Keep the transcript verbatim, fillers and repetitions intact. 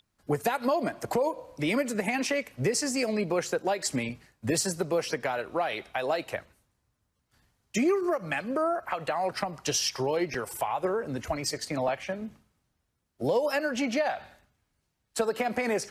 With that moment, the quote, the image of the handshake, this is the only Bush that likes me. This is the Bush that got it right. I like him. Do you remember how Donald Trump destroyed your father in the twenty sixteen election? Low energy jab. So the campaign is,